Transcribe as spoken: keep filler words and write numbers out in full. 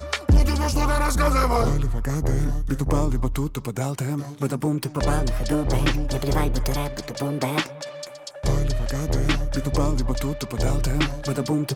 Буду что-то рассказывать. Полевая гадель, бит упал, либо тут упадал темп. Бада-бум, ты попал на ходу, бэйн. Не плевай, будто рэп, будто бум-бэп. Полевая гадель, бит упал, либо тут упадал темп. Бада-бум, ты